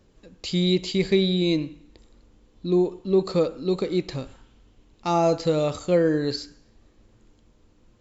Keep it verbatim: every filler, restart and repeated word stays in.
T Tehin look look look it at hers